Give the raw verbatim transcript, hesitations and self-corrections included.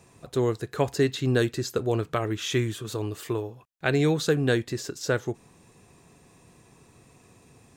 At the door of the cottage, he noticed that one of Barry's shoes was on the floor, and he also noticed that several